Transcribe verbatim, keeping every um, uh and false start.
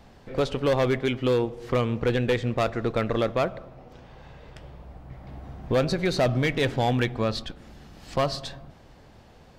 First flow, how it will flow from presentation part to controller part. Once if you submit a form request, first